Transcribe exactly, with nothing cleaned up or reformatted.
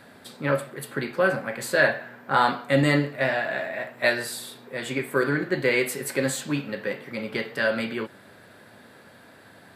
you know, it's, it's pretty pleasant, like I said. Um, and then uh, as as you get further into the day, it's, it's going to sweeten a bit. You're going to get uh, maybe a